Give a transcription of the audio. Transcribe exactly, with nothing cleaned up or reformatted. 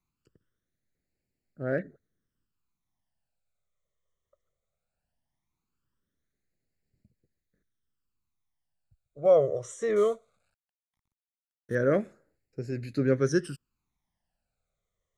Ouais. Waouh, en C E un? Et alors? Ça s'est plutôt bien passé, tout.